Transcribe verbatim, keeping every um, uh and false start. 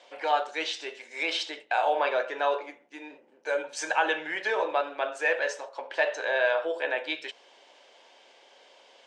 Gott, richtig, richtig, oh mein Gott, genau, dann sind alle müde und man, man selber ist noch komplett äh, hochenergetisch.